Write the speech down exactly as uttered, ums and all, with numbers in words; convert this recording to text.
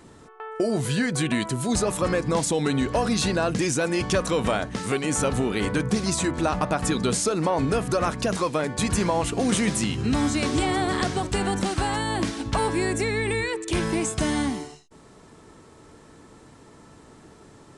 Au Vieux du Lutte vous offre maintenant son menu original des années quatre-vingt. Venez savourer de délicieux plats à partir de seulement neuf dollars quatre-vingts du dimanche au jeudi. Mangez bien, apportez votre vin au Vieux du Lutte, quel festin!